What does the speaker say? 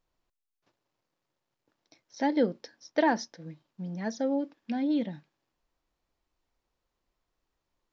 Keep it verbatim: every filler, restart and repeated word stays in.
Салют, здравствуй, меня зовут Наира.